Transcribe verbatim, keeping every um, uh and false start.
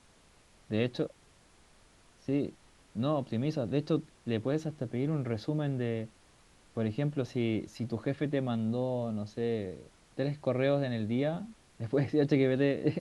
De hecho, sí, no optimiza. De hecho, le puedes hasta pedir un resumen de, por ejemplo, si, si tu jefe te mandó, no sé, tres correos en el día, le puedes decir a ChatGPT,